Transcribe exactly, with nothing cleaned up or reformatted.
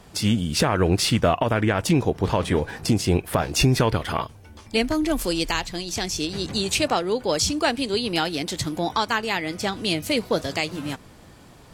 及以下容器的澳大利亚进口葡萄酒进行反倾销调查。联邦政府已达成一项协议，以确保如果新冠病毒疫苗研制成功，澳大利亚人将免费获得该疫苗。